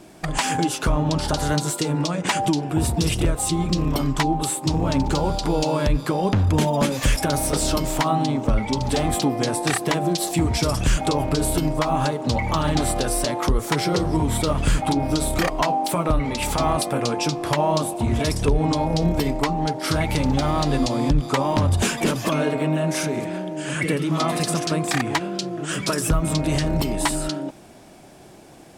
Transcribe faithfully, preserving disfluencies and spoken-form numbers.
Ich komm und starte dein System neu. Du bist nicht der Ziegenmann, du bist nur ein Goatboy, ein Goatboy. Das ist schon funny, weil du denkst, du wärst des Devils Future. Doch bist in Wahrheit nur eines der Sacrificial Rooster. Du wirst geopfert an mich fast bei Deutsche Post, direkt ohne Umweg und mit Tracking an den neuen Gott. Der baldigen Entry, der die Matrix absprengt wie bei Samsung die Handys.